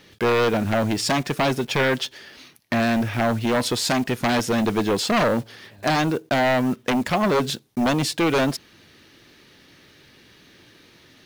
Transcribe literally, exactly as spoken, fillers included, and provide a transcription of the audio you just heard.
Spirit and how he sanctifies the church and how he also sanctifies the individual soul. And um, in college, many students